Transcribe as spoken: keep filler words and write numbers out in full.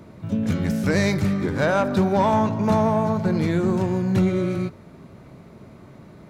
And you think you have to want more than you need.